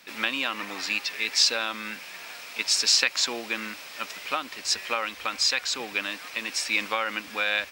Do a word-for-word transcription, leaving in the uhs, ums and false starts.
Many animals eat. It's um, it's the sex organ of the plant. It's the flowering plant sex organ, and it's the environment where